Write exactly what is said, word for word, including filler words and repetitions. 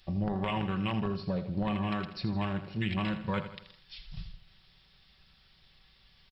more rounder numbers like one hundred, two hundred, three hundred, but